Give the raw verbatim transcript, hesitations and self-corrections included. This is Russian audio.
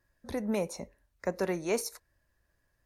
предмете, который есть в